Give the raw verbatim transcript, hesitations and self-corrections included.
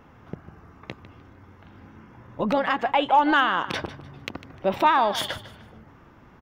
We're going after eight all night. But fast.